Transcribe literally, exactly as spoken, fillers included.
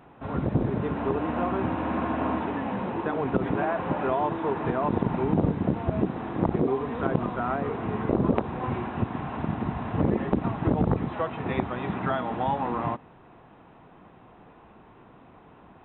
The capabilities of it. That one does that. It also they also move. They move them side to side. Good old construction days when I used to drive a wall around.